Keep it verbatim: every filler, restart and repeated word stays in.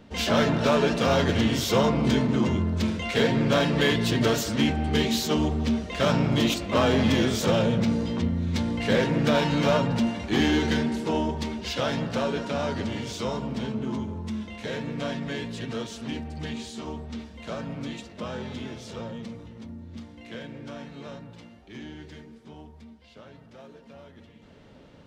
Scheint alle Tage die Sonne nur, kenn ein Mädchen, das liebt mich so, kann nicht bei ihr sein. Kenn ein Land irgendwo, scheint alle Tage die Sonne nur, kenn ein Mädchen, das liebt mich so, kann nicht bei ihr sein. Kenn ein Land irgendwo, scheint alle Tage die